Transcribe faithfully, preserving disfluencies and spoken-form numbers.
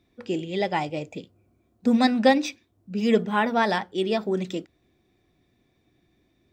के लिए लगाए गए थे। धूमनगंज भीड़ भाड़ वाला एरिया होने के